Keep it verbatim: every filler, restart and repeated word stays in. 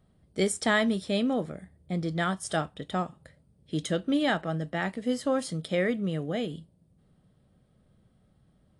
This time he came over and did not stop to talk. He took me up on the back of his horse and carried me away.